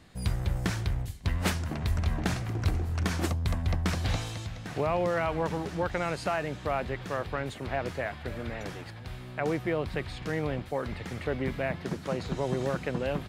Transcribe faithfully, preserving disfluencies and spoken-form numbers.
Well, we're, uh, we're working on a siding project for our friends from Habitat for Humanity. And we feel it's extremely important to contribute back to the places where we work and live.